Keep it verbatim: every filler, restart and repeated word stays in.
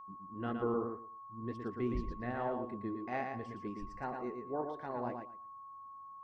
number Mister Beast, but now we can do at Mister Beast. It's kind of, it, it works kind of like